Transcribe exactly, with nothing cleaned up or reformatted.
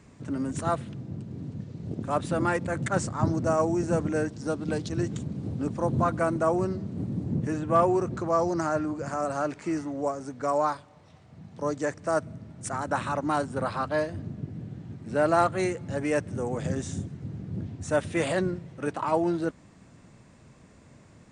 ተነመጻፍ ካብ ሰማይ ጠቀስ አሙዳዊ ዘብለጭ ዘብለጭልጭ ንፕሮፓጋንዳውን ህዝባዊ ርክባውን ሃልኪ ዝጋዋህ ፕሮጀክታት ጻዕዳ ሓርማዝ ዝረሓቀ ዘላቂ ዕብየት ዘውሕስ ሰፊሕን ርትዓውን